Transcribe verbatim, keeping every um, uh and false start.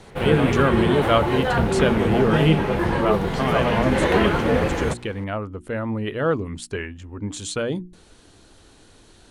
In Germany, about eighteen seventy or eighty, about the time Armstrong was just getting out of the family heirloom stage, wouldn't you say?